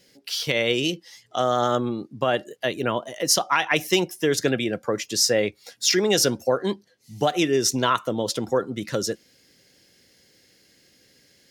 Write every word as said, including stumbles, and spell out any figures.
okay. Um, but, uh, you know, so I, I think there's going to be an approach to say streaming is important, but it is not the most important because it